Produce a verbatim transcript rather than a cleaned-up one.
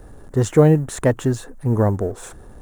disjointed sketches and grumbles.